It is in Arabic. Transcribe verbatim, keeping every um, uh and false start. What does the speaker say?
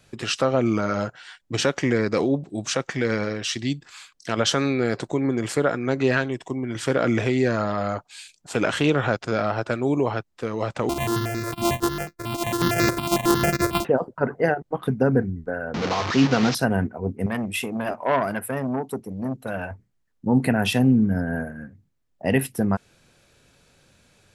بتشتغل آه، بشكل دؤوب وبشكل آه، شديد علشان تكون من الفرق الناجية، يعني تكون من الفرقة اللي هي في الأخير هت هتنول وهت وهتقول. يا اكتر ايه علاقة ده بال- بالعقيدة مثلا او الايمان بشيء ما؟ اه انا فاهم نقطة ان انت ممكن عشان آه، عرفت